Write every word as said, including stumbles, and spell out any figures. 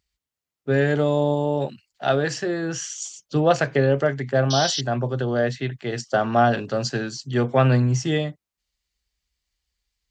pero a veces tú vas a querer practicar más y tampoco te voy a decir que está mal. Entonces, yo cuando inicié,